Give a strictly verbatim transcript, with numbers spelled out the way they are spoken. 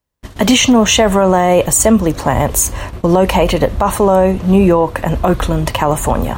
Additional Chevrolet assembly plants were located at Buffalo, New York, and Oakland, California.